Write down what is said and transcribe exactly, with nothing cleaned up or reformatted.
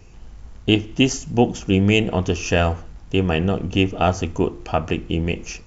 if these books remain on the shelf they might not give us a good public image